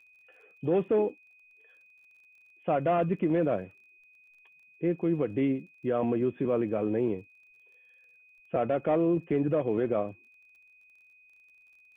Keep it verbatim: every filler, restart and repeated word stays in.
ਦੋਸਤੋ, ਸਾਡਾ ਅੱਜ ਕਿਵੇਂ ਦਾ ਹੈ, ਇਹ ਕੋਈ ਵੱਡੀ ਜਾਂ ਮਾਯੂਸੀ ਵਾਲੀ ਗੱਲ ਨਹੀਂ ਹੈ। ਸਾਡਾ ਕੱਲ ਕਿੰਜ ਦਾ ਹੋਵੇਗਾ